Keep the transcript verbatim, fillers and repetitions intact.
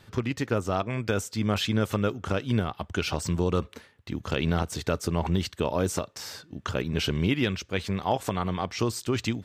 Politiker sagen, dass die Maschine von der Ukraine abgeschossen wurde. Die Ukraine hat sich dazu noch nicht geäußert. Ukrainische Medien sprechen auch von einem Abschuss durch die